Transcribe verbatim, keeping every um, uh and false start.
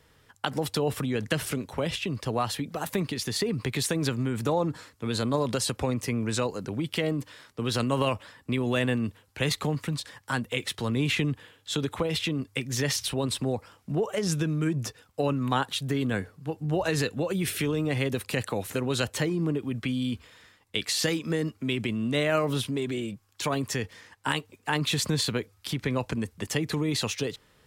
I'd love to offer you a different question to last week, but I think it's the same because things have moved on. There was another disappointing result at the weekend. There was another Neil Lennon press conference and explanation. So the question exists once more. What is the mood on match day now? What, what is it? What are you feeling ahead of kickoff? There was a time when it would be excitement, maybe nerves, maybe trying to an- anxiousness about keeping up in the, the title race or stretch.